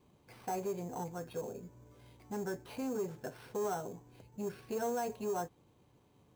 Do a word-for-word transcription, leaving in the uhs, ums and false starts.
excited and overjoyed. Number two is the flow. You feel like you are